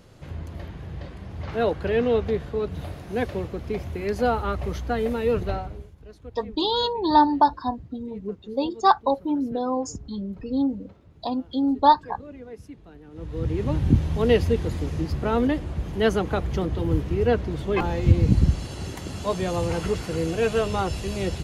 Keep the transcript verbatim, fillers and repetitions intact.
Evo, krenuo bih od nekoliko tih teza, ako šta ima još da preskočim... The Bain Lumber Company would later open mills in Greenwood and in Baka. Goriva i sipanja ono gorivo, one slike su ispravne, ne znam kako će on to montirati u svojim objavama na društvenim mrežama, činjeći